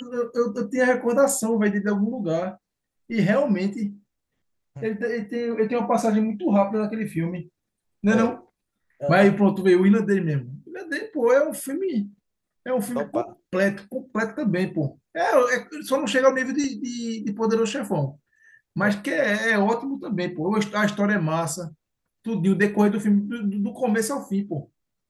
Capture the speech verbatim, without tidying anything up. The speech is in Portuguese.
eu, eu, eu tenho a recordação, velho, de algum lugar. E realmente, ele, tem- ele, tem, ele tem uma passagem muito rápida naquele filme. Não é É. não? Mas aí Aham. pronto, veio o irlandês mesmo. O irlandês, pô, é um filme. É um filme Opa. completo, completo também, pô. É, é- só não chega ao nível de, de, de Poderoso Chefão. Mas É. que é, é ótimo também, pô. A história é massa. Tudo, o decorrer do filme, do, do começo ao fim, pô.